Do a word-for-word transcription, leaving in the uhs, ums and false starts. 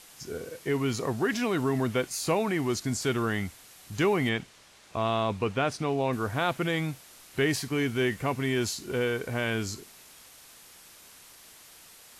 uh, it was originally rumored that Sony was considering doing it, uh, but that's no longer happening. Basically, the company is uh, has